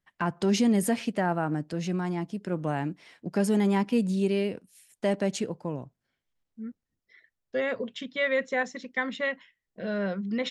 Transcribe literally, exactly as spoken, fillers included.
A to, že nezachytáváme, to, že má nějaký problém, ukazuje na nějaké díry v té péči okolo. To je určitě věc, já si říkám, že v dnešní